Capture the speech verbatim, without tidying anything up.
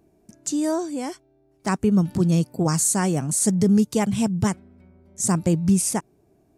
kecil ya, tapi mempunyai kuasa yang sedemikian hebat sampai bisa